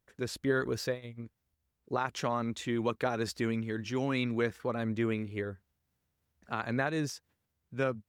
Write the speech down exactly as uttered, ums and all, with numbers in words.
the Spirit was saying, latch on to what God is doing here, join with what I'm doing here. Uh, and that is the